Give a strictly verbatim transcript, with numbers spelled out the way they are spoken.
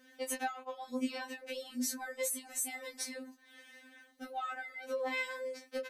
It's about all the other beings who are missing the salmon too. The water, the land, the